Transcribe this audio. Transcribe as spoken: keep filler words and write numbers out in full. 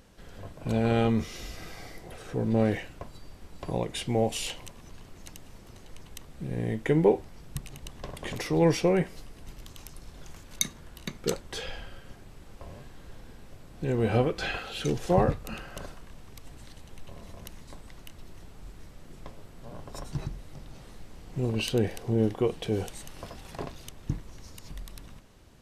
um, for my Alex Moss uh, gimbal controller, sorry. But there we have it so far. Obviously we've got to